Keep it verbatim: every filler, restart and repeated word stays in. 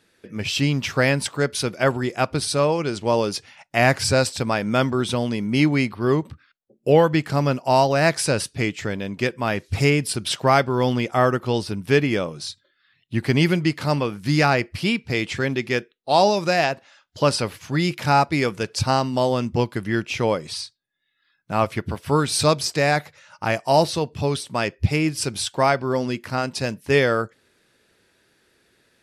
machine transcripts of every episode, as well as access to my members-only MeWe group, or become an all-access patron and get my paid subscriber-only articles and videos. You can even become a V I P patron to get all of that, plus a free copy of the Tom Mullen book of your choice. Now, if you prefer Substack, I also post my paid subscriber-only content there.